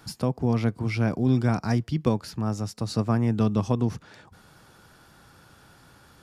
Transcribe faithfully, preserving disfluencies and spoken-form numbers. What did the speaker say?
Stoku orzekł, że ulga I P Box ma zastosowanie do dochodów